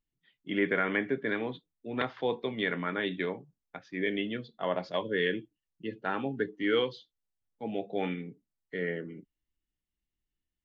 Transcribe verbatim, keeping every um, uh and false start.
Y literalmente tenemos una foto, mi hermana y yo, así de niños, abrazados de él, y estábamos vestidos como con, eh,